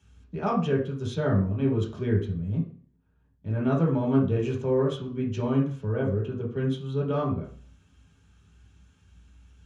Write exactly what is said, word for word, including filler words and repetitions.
The object of the ceremony was clear to me. In another moment Dejothoros would be joined forever to the Prince of Zodonga.